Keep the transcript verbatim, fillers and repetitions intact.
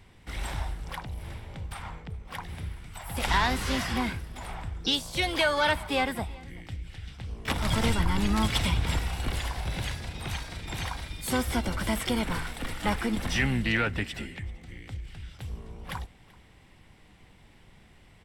安心しな。一瞬で終わらせてやるぜ。ここでは何も起きていない。さっさと片付ければ楽に。準備はできている。